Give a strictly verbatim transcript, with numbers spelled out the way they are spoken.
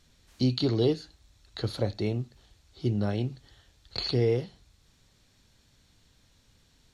I gilydd, cyffredin, hunain, lle.